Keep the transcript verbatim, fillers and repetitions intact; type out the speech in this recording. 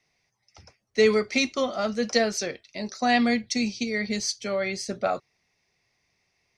They were people of the desert and clamored to hear his stories about